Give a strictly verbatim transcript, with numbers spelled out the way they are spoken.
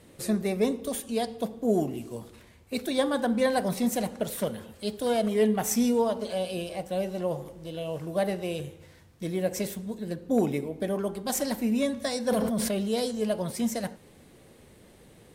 De eventos y actos públicos. Esto llama también a la conciencia de las personas. Esto es a nivel masivo, a, a, a través de los, de los lugares de, de libre acceso del público. Pero lo que pasa en las viviendas es de la responsabilidad y de la conciencia de las personas.